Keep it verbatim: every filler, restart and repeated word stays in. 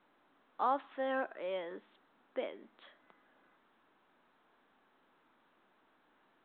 offer is spent.